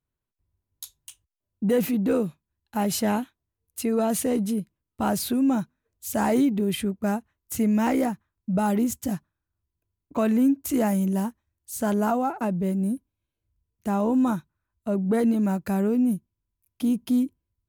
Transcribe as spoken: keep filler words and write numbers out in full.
Davido, Asa, Tiwa Savage, Pasuma, Saheed Òṣùpá, Timaya, Barrister, Kollington Ayinla, Salawa Àbẹ̀ní, Tahoma, Ọ̀gbẹ́ni Macaroni, Kiki